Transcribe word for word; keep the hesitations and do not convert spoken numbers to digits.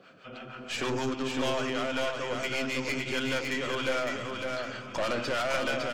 شهود الله على توحيده جل في علاه. قال تعالى: